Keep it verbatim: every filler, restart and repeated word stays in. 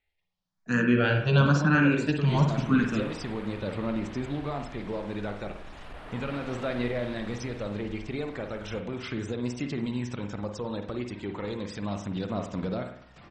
آه، بيبقى عندنا مثلا ست Журналист, مواد في نаш كل специалист ترم. сегодня это журналист из Луганска и главный редактор интернет-издания «Реальная газета» Андрей Дегтяренко, а также бывший заместитель министра информационной политики Украины в семнадцатом-девятнадцатом годах